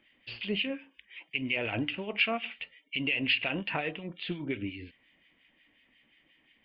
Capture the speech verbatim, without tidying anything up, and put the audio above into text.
in der Landwirtschaft, in der Instandhaltung zugewiesen.